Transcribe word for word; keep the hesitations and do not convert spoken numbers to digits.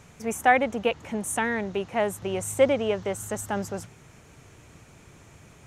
We started to get concerned because the acidity of these systems was